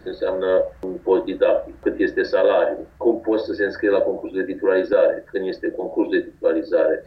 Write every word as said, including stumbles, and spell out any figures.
Înseamnă cum post didactic, cât este salariul, cum poți să se înscrie la concursul de titularizare, când este concurs de titularizare.